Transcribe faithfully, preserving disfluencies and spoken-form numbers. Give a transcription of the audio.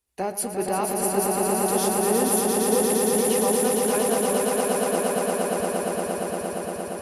Dazu bedarf es des politischen Willens. Ich hoffe, keiner